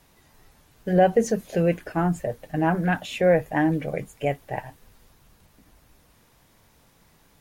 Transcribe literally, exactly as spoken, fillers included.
Love is a fluid concept, and I'm not sure if androids get that.